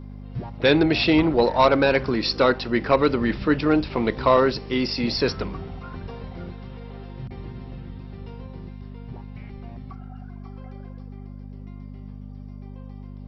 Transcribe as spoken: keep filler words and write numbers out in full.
Then the machine will automatically start to recover the refrigerant from the car's A C system.